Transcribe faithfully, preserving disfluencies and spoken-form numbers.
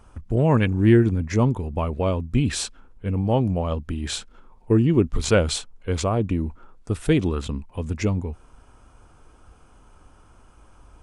born and reared in the jungle by wild beasts and among wild beasts, or you would possess, as I do, the fatalism of the jungle.